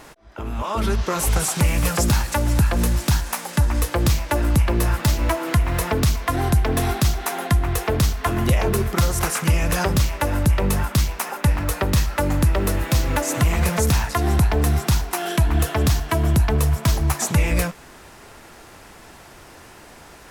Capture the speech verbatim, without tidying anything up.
А может просто снегом стать. А мне бы просто снегом. Снегом стать. Снегом.